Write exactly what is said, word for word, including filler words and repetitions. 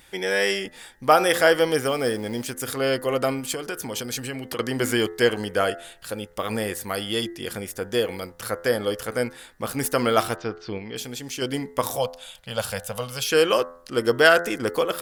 ענייני בני חי ומזון, עניינים שצריך לכל אדם שואל את עצמו, יש אנשים שמוטרדים בזה יותר מדי, איך אני אתפרנס, מה יהיה איתי, איך אני אסתדר, מה אתחתן, לא אתחתן, מכניס אותם ללחץ עצום. יש אנשים שיודעים פחות להילחץ, אבל זה שאלות לגבי העתיד, לכל אחד.